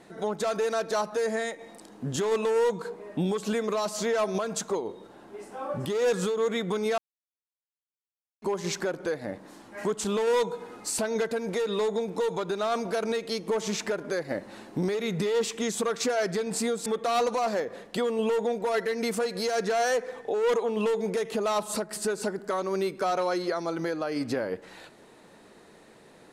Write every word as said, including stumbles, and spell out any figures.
पहुंचा देना चाहते हैं। जो लोग मुस्लिम राष्ट्रीय मंच को गैर जरूरी बुनियाद कोशिश करते हैं, कुछ लोग संगठन के लोगों को बदनाम करने की कोशिश करते हैं, मेरी देश की सुरक्षा एजेंसियों से मुतालबा है कि उन लोगों को आइडेंटिफाई किया जाए और उन लोगों के खिलाफ सख्त से सख्त कानूनी कार्रवाई अमल में लाई जाए।